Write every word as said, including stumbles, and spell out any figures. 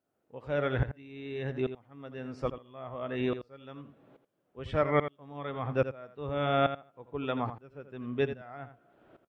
وخير الهدي هدي محمد صلى الله عليه وسلم وشر الأمور محدثاتها وكل محدثة بدعة